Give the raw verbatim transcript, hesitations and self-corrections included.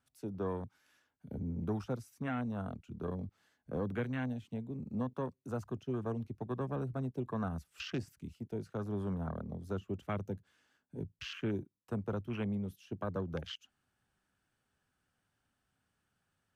do, do uszarstniania czy do odgarniania śniegu, no to zaskoczyły warunki pogodowe, ale chyba nie tylko nas, wszystkich i to jest chyba zrozumiałe. No, w zeszły czwartek przy temperaturze minus trzy padał deszcz.